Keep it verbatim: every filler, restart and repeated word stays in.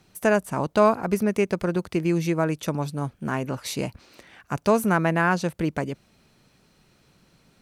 starať sa o to, aby sme tieto produkty využívali čo možno najdlhšie. A to znamená, že v prípade